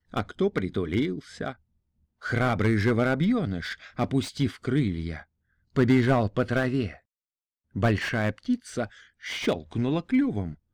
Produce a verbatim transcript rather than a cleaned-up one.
а кто притулился. Храбрый же воробьеныш, опустив крылья, побежал по траве. Большая птица щелкнула клювом,